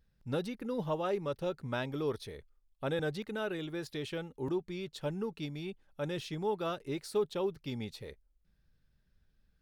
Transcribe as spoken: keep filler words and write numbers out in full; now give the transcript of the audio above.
નજીકનું હવાઇમથક મેંગલોર છે અને નજીકના રેલવે સ્ટેશન ઉડુપી છન્નુ કિમી અને શિમોગા એકસો ચૌદ કિમી છે.